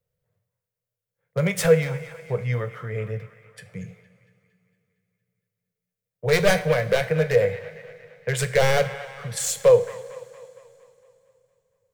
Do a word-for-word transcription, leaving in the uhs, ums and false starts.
Let me tell you what you were created to be. Way back when, back in the day, there's a God who spoke